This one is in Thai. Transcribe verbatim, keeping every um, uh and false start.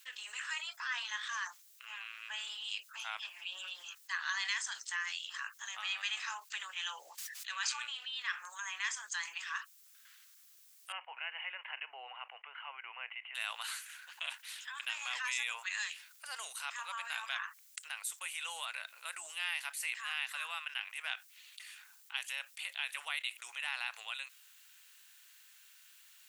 เดี๋ยวนี้ไม่ค่อยได้ไปแล้วค่ะอืมไม่ไม่ครับเห็นมีหนังอะไรน่าสนใจค่ะก็เลยอ๋อไม่ไม่ได้เข้าไปดูในโรงหรือว่าช่วงนี้มีหนังโรงอะไรน่าสนใจไหมคะเออผมน่าจะให้เรื่อง Thunderbolt ครับผมเพิ่งเข้าไปดูเมื่ออาทิตย์ที่แล้วมา อ๋อเป็นหนังมาเวลไหมเอ่ยก็สนุกครับมันก็เป็นหนังแบบหนังซูเปอร์ฮีโร่อ่ะก็ดูง่ายครับเสพง่ายเขาเรียกว่ามันหนังที่แบบอาจจะอาจจะวัยเด็กดูไม่ได้แล้วผมว่าเรื่อง